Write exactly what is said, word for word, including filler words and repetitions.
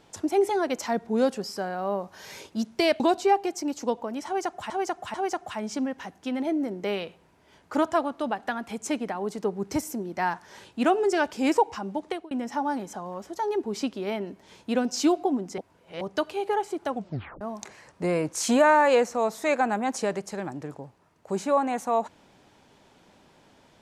참 생생하게 잘 보여줬어요. 이때 주거 취약계층의 주거권이 사회적, 사회적, 사회적 관심을 받기는 했는데 그렇다고 또 마땅한 대책이 나오지도 못했습니다. 이런 문제가 계속 반복되고 있는 상황에서 소장님 보시기엔 이런 지옥고 문제 어떻게 해결할 수 있다고 보세요? 네, 지하에서 수해가 나면 지하 대책을 만들고 고시원에서